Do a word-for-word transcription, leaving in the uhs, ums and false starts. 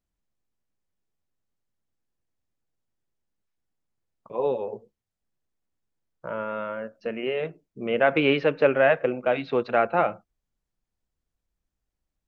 ओ। आ, चलिए। मेरा भी यही सब चल रहा है, फिल्म का भी सोच रहा था।